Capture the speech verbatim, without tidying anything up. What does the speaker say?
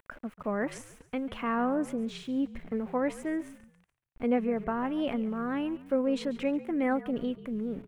of course, and cows and sheep and horses, and of your body and mine, for we shall drink the milk and eat the meat.